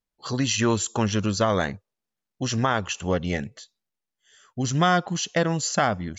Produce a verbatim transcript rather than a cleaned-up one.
religioso com Jerusalém, os magos do Oriente. Os magos eram sábios